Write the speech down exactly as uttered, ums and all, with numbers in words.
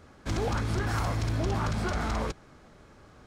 Watch out! Watch out!